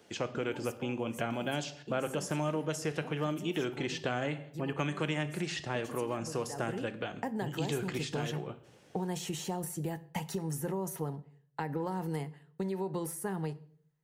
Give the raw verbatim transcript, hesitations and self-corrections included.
és akkor jött ez a pingon támadás. Bár ott azt hiszem arról beszéltek, hogy valami időkristály, mondjuk amikor ilyen kristályokról van szó Star Trekben. Időkristályról. Он ощущал себя таким взрослым, а главное, у него был самый